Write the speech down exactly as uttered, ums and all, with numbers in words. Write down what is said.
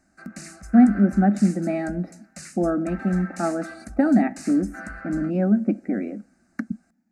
Flint was much in demand for making polished stone axes in the Neolithic period.